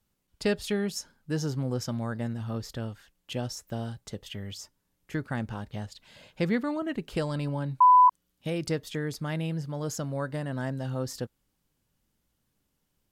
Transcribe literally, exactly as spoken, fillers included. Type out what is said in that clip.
Tipsters, this is Melissa Morgan, the host of Just the Tipsters, true crime podcast. Have you ever wanted to kill anyone? Hey, tipsters, my name's Melissa Morgan, and I'm the host of